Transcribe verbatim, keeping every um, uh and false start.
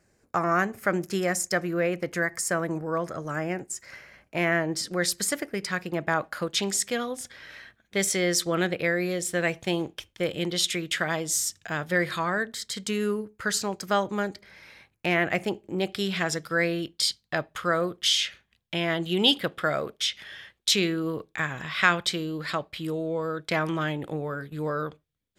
on from D S W A, the Direct Selling World Alliance, and we're specifically talking about coaching skills. This is one of the areas that I think the industry tries uh, very hard to do personal development, and I think Nikki has a great approach and unique approach to uh, how to help your downline or your